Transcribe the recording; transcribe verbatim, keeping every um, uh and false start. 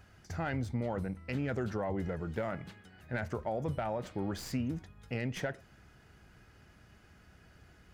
times more than any other draw we've ever done. And after all the ballots were received and checked,